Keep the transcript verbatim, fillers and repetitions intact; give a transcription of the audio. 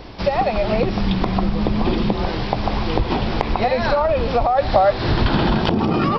Standing at least. Yeah. Getting started is the hard part.